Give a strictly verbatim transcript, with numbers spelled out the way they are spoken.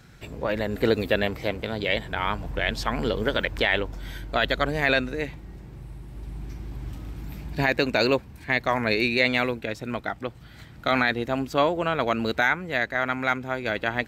Quay lên cái lưng cho anh em xem cho nó dễ. Đó, một rễ xoắn lượng rất là đẹp trai luôn. Rồi cho con thứ hai lên thứ hai tương tự luôn, hai con này y gan nhau luôn, trời xanh màu cặp luôn. Con này thì thông số của nó là hoành mười tám và cao năm mươi lăm thôi. Rồi cho hai